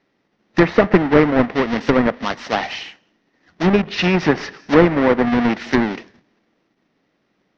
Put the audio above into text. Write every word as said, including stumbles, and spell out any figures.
There's something way more important than filling up my flesh. We need Jesus way more than we need food.